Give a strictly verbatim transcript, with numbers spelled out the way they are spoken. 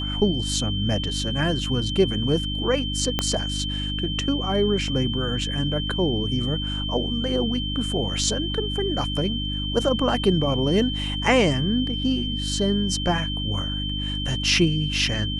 wholesome medicine, as was given with great success to two Irish labourers and a coal heaver only a week before. Sent him for nothing, with a blacking bottle in, and he sends back word that she shan't